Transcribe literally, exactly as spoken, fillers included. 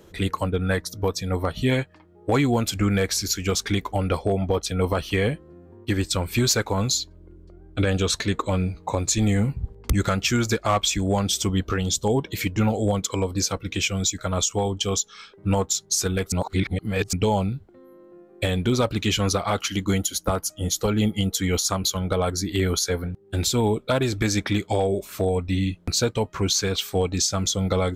click on the next button over here. What you want to do next is to just click on the home button over here, give it some few seconds, and then just click on continue. You can choose the apps you want to be pre-installed. If you do not want all of these applications, you can as well just not select not click done, and those applications are actually going to start installing into your Samsung Galaxy A O seven. And so that is basically all for the setup process for the Samsung Galaxy